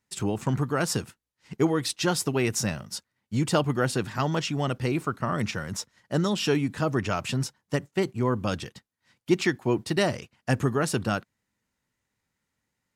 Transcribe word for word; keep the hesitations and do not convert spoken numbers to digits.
tool from Progressive. It works just the way it sounds. You tell Progressive how much you want to pay for car insurance, and they'll show you coverage options that fit your budget. Get your quote today at progressive dot com.